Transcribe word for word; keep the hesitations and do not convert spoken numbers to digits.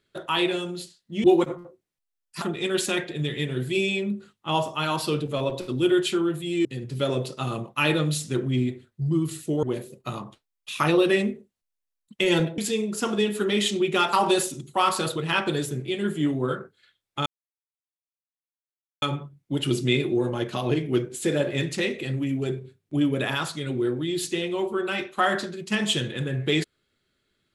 items, you what would how to intersect and intervene. I also developed a literature review and developed um, items that we moved forward with um, piloting. And using some of the information we got, how this process would happen is an interviewer, um, which was me or my colleague, would sit at intake, and we would we would ask, you know, where were you staying overnight prior to detention? And then based